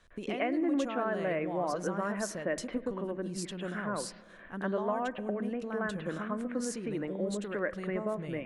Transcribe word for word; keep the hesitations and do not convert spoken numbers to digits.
The end in which I lay was, as I have said, typical of an Eastern house, and a large ornate lantern hung from the ceiling almost directly above me.